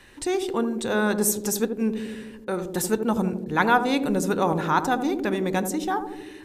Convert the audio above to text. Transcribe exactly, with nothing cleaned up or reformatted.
Und äh, das, das, wird ein, äh, das wird noch ein langer Weg und das wird auch ein harter Weg, da bin ich mir ganz sicher.